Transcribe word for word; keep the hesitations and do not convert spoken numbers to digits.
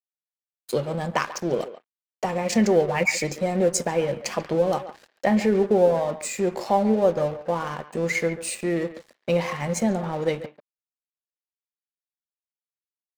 左右能打住了，大概甚至我玩十天六七百也差不多了。但是如果去康沃的话，就是去那个海岸线的话，我得